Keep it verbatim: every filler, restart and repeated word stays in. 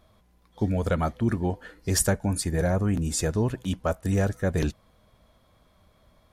Como dramaturgo está considerado iniciador y patriarca del teatro.